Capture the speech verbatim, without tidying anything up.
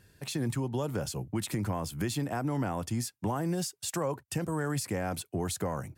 into a blood vessel, which can cause vision abnormalities, blindness, stroke, temporary scabs, or scarring.